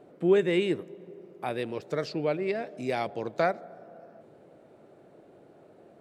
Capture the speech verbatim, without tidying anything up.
puede ir a demostrar su valía y a aportar